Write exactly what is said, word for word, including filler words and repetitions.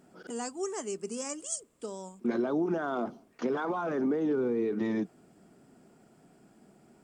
La laguna de Brialito. La laguna clavada en medio de... de